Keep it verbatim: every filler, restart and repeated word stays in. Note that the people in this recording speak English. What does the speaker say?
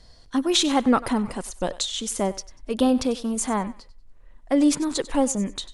"I wish you had not come, Cuthbert," she said, again taking his hand. "At least not at present.